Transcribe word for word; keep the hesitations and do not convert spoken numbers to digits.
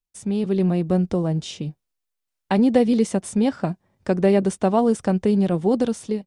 смеивали мои бенто-ланчи. Они давились от смеха, когда я доставала из контейнера водоросли